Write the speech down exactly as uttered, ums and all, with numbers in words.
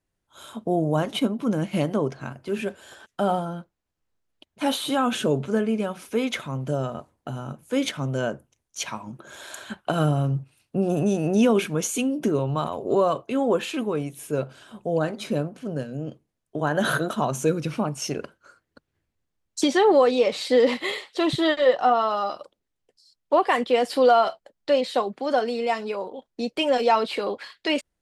我完全不能 handle 它，就是呃，它需要手部的力量非常的呃非常的强，呃，你你你有什么心得吗？我因为我试过一次，我完全不能玩的很好，所以我就放弃了。其实我也是，就是呃，我感觉除了对手部的力量有一定的要求，